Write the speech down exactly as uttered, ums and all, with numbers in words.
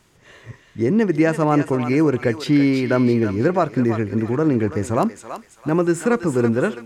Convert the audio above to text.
என்ன வித்தியாசமான கொள்கையை ஒரு கட்சியிடம் நீங்கள் எதிர்பார்க்கின்றீர்கள் என்று கூட நீங்கள் பேசலாம். நமது சிறப்பு விருந்தினர்